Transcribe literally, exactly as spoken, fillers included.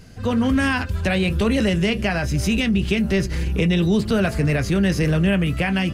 Con una trayectoria de décadas y siguen vigentes en el gusto de las generaciones en la Unión Americana.